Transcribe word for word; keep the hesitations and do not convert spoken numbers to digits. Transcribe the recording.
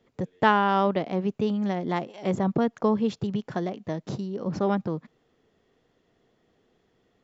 the tile, the everything like like example go H_D_B collect the key also want to